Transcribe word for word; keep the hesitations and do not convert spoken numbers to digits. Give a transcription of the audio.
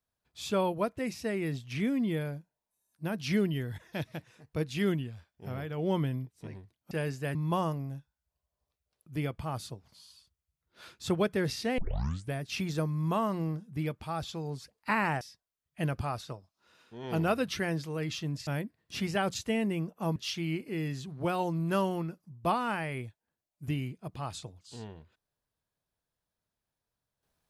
So what they say is Junior, not Junior, but Junior, mm-hmm. all right, a woman, mm-hmm. says that among the apostles. So what they're saying is that she's among the apostles as an apostle. Mm. Another translation, right? She's outstanding. Um, she is well known by the apostles. Mm.